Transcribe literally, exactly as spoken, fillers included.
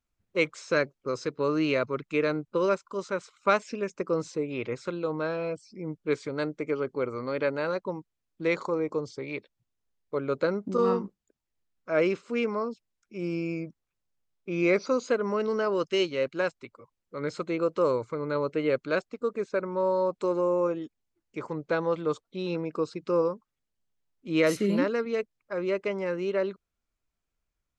Exacto, se podía, porque eran todas cosas fáciles de conseguir. Eso es lo más impresionante que recuerdo. No era nada complejo de conseguir. Por lo Wow. tanto, ahí fuimos y, y eso se armó en una botella de plástico. Con eso te digo todo. Fue en una botella de plástico que se armó todo el, que juntamos los químicos y todo. Y al Sí. final había, había que añadir algo